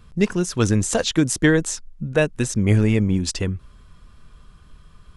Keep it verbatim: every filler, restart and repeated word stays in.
Nicholas was in such good spirits that this merely amused him.